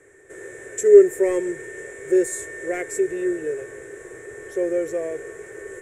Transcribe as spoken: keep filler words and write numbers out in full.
to and from this rack C D U unit. So there's a